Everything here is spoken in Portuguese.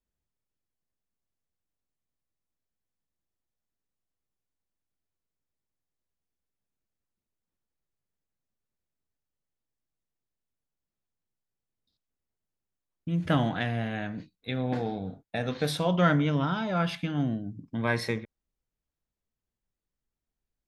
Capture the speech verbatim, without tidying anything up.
Então, é, eu, é do pessoal dormir lá, eu acho que não, não vai ser.